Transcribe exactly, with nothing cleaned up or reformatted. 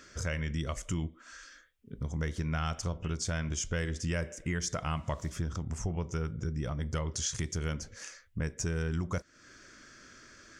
Degene die af en toe nog een beetje natrappen, dat zijn de spelers die jij het eerste aanpakt. Ik vind bijvoorbeeld de, de, die anekdote schitterend met uh, Luka